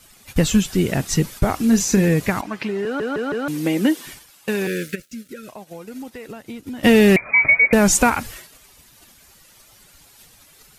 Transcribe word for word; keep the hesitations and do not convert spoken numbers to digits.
Jeg synes, det er til børnenes øh, gavn og glæde. Mande, øh, værdier og rollemodeller ind øh, deres start.